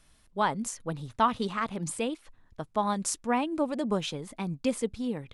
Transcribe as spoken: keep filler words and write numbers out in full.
Once, when he thought he had him safe, the fawn sprang over the bushes and disappeared.